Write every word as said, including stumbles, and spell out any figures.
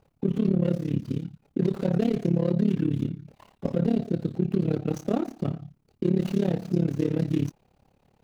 культурном развитии. И вот когда эти молодые люди попадают в это культурное пространство и начинают с ним взаимодействовать,